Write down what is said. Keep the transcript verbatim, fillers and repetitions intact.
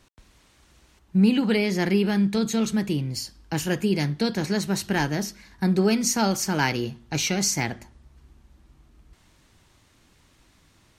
Mil obrers arriben tots els matins, es retiren totes les vesprades enduent-se el salari, això és cert.